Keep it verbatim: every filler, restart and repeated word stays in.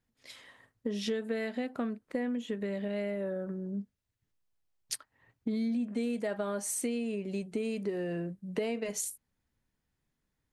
Je verrais comme thème, je verrais euh, l'idée d'avancer, l'idée de d'investir